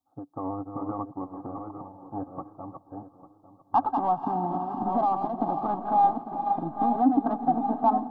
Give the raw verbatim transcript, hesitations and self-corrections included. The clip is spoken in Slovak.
Je to, to ďaleko lepšie, nespať tam. Ako to vlastne vyzeralo, keď to do projekta, si viem si predstaviť, že tam